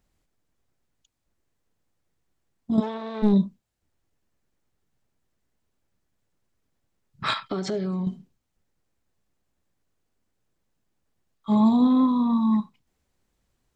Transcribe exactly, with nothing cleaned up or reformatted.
어, 맞아요. 아,